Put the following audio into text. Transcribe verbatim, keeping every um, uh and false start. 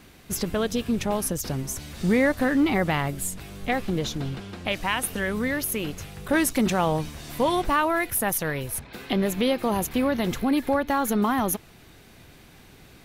stability control systems, rear curtain airbags, air conditioning, a pass-through rear seat, cruise control, full power accessories, and this vehicle has fewer than twenty-four thousand miles.